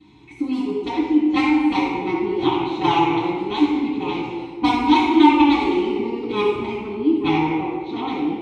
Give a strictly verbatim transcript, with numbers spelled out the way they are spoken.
Sweet dainty dancing will be on show, and tonight we play by Michael O'Reilly, who is playing the lead role of Johnny.